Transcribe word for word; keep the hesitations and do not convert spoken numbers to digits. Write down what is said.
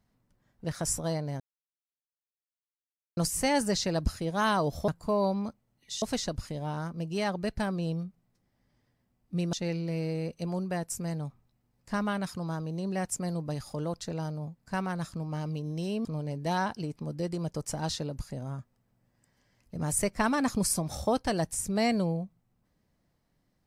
וחסרי אנרגיה. הנושא הזה של הבחירה או חופש מקום, חופש הבחירה, מגיע הרבה פעמים ממה של אמון בעצמנו. כמה אנחנו מאמינים לעצמנו ביכולות שלנו, כמה אנחנו מאמינים, אנחנו נדע להתמודד עם התוצאה של הבחירה. למעשה, כמה אנחנו סומכות על עצמנו